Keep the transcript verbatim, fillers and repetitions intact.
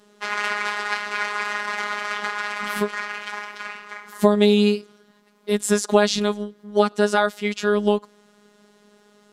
For, for me, it's this question of what does our future look